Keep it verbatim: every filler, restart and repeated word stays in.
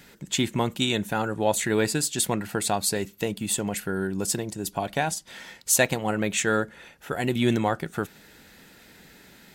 the Chief Monkey and founder of Wall Street Oasis. Just wanted to first off say thank you so much for listening to this podcast. Second, wanted to make sure for any of you in the market for